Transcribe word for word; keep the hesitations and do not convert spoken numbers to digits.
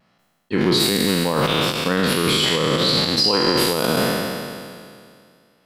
It was faintly marked, ran first swept, slightly flat.